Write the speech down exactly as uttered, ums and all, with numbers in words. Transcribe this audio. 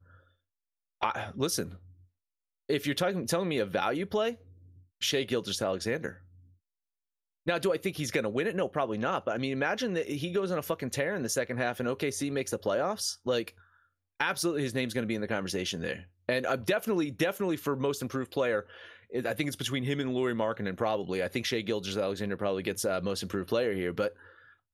I, listen, if you're talking, telling me a value play, Shai Gilgeous-Alexander. Now, do I think he's going to win it? No, probably not. But I mean, imagine that he goes on a fucking tear in the second half and O K C makes the playoffs. Like, absolutely, his name's going to be in the conversation there. And I'm definitely, definitely for most improved player, I think it's between him and Lauri Markkanen probably. I think Shai Gilgeous-Alexander probably gets uh, most improved player here. But